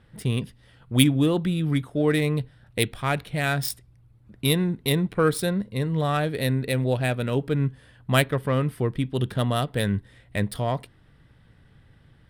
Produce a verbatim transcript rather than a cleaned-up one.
eighteenth, we will be recording a podcast in in person, in live, and, and we'll have an open microphone for people to come up and, and talk.